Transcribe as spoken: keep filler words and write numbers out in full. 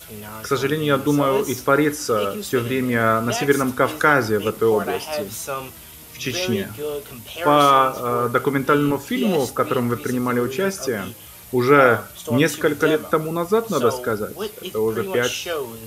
К сожалению, я думаю, и творится все время на Северном Кавказе в этой области, в Чечне. По э, документальному фильму, в котором вы принимали участие, уже несколько лет тому назад, надо сказать, это уже пять